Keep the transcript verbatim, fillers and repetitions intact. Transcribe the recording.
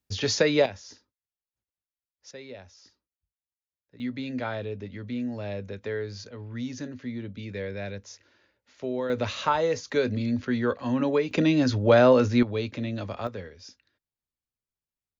Just say yes. Say yes. That you're being guided, that you're being led, that there's a reason for you to be there, that it's for the highest good, meaning for your own awakening as well as the awakening of others.